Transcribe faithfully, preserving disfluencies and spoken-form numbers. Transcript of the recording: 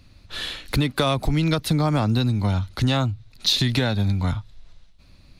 그니까 고민 같은 거 하면 안 되는 거야. 그냥 즐겨야 되는 거야.